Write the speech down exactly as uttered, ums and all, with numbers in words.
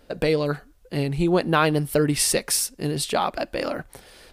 at Baylor, and he went nine and thirty-six in his job at Baylor.